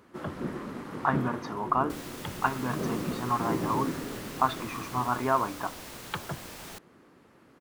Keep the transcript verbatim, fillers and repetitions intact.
Hainbertze bokal, hainbertze izenordain ahul, aski susmagarria baita.